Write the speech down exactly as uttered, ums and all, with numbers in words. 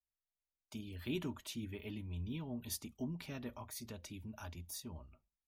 Die reduktive Eliminierung ist die Umkehr der oxidativen Addition.